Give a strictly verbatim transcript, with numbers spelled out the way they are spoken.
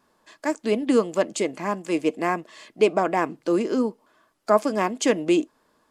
các tuyến đường vận chuyển than về Việt Nam để bảo đảm tối ưu, có phương án chuẩn bị